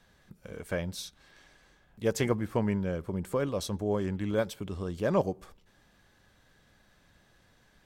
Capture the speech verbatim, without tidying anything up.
øh, fans. Jeg tænker vi på, min, på mine forældre, som bor i en lille landsby, der hedder Janderup.